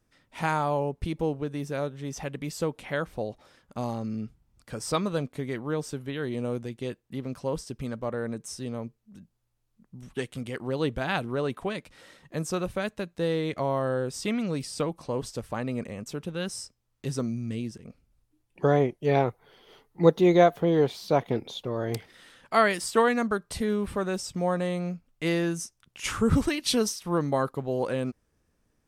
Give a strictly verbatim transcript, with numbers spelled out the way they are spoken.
how people with these allergies had to be so careful, um, because some of them could get real severe. You know, they get even close to peanut butter, and it's, you know, it can get really bad really quick. And so the fact that they are seemingly so close to finding an answer to this is amazing. Right, yeah. What do you got for your second story? All right, story number two for this morning is truly just remarkable, and